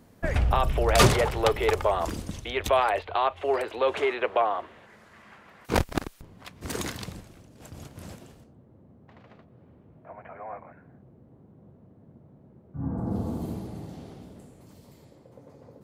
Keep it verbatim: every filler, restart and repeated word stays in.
Op four has yet to locate a bomb. Be advised, Op four has located a bomb.